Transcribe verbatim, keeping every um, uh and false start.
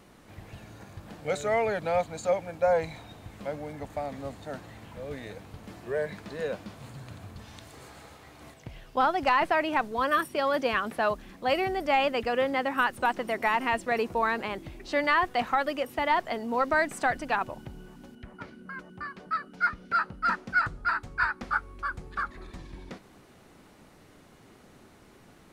Well, it's early enough and it's opening day. Maybe we can go find another turkey. Oh yeah. You ready? Yeah. Well, the guys already have one Osceola down, so later in the day they go to another hot spot that their guide has ready for them, and sure enough, they hardly get set up and more birds start to gobble.